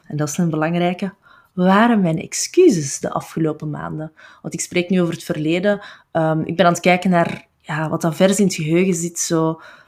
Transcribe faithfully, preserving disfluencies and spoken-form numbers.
en dat is een belangrijke, waren mijn excuses de afgelopen maanden? Want ik spreek nu over het verleden. Um, ik ben aan het kijken naar ja, wat dat vers in het geheugen zit, zo